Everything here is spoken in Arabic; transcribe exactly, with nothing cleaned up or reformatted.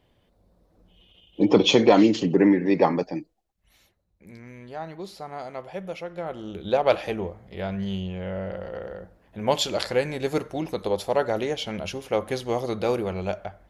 انت بتشجع مين في البريمير ليج عامة؟ مم، يعني بص، انا انا بحب اشجع اللعبه الحلوه يعني. آه، الماتش الاخراني ليفربول كنت بتفرج عليه عشان اشوف لو كسبوا ياخدوا الدوري ولا لا.